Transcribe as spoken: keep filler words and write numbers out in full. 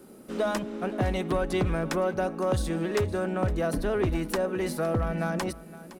Done on anybody, my brother, cause you really don't know their story. The table is around and it's